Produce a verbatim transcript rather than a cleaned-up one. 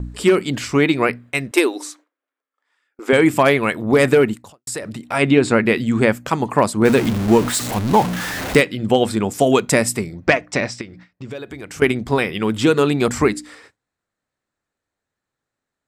here in trading, right, entails verifying, right, whether the concept, the ideas, right, that you have come across, whether it works or not. That involves, you know, forward testing, back testing, developing a trading plan, you know, journaling your trades.